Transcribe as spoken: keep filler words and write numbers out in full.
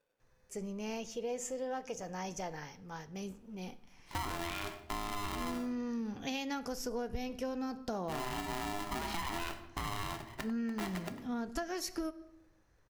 別にね比例するわけじゃないじゃない。まあめねうーんえー、なんかすごい勉強になったわ。うんあ、たかしくん